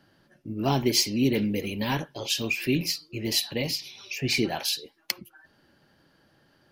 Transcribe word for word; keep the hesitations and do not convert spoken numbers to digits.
Va decidir enverinar els seus fills i després suïcidar-se.